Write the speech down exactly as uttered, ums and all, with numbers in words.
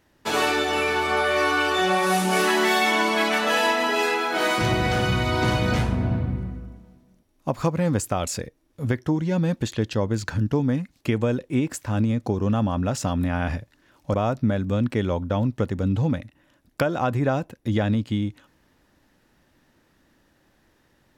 अब खबरें विस्तार से। विक्टोरिया में पिछले चौबीस घंटों में केवल एक स्थानीय कोरोना मामला सामने आया है और बाद मेलबर्न के लॉकडाउन प्रतिबंधों में कल आधी रात यानी कि